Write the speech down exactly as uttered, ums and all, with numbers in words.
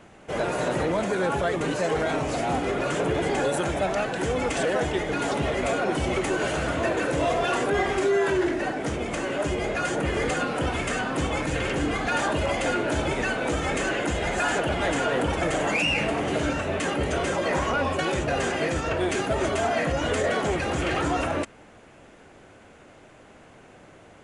The ones that are fighting in ten rounds. Those are the ten rounds?